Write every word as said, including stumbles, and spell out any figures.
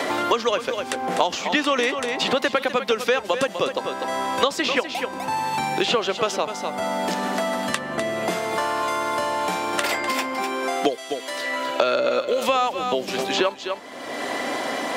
Moi je l'aurais fait. Alors je suis désolé, si toi t'es pas capable de le faire, on va pas être potes. Hein. Non c'est chiant. C'est chiant, j'aime pas ça. Bon, bon. Euh, on va... Bon, j'ai...